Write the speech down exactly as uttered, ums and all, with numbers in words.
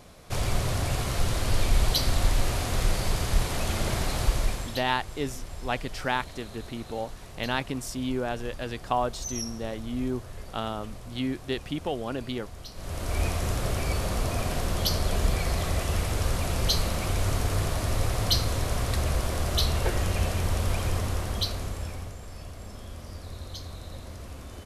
that is like attractive to people. And I can see you as a, as a college student that you, um, you, that people want to be a,